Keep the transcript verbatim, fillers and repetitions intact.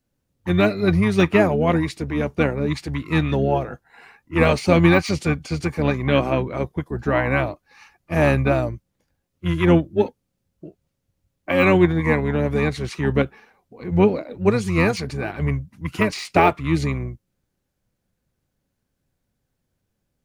And that, and he was like, yeah, water used to be up there. That used to be in the water. You know, so I mean, that's just to, just to kind of let you know how, how quick we're drying out. And, um, you, you know, what, I know we didn't, again, we don't have the answers here, but what, what is the answer to that? I mean, we can't stop using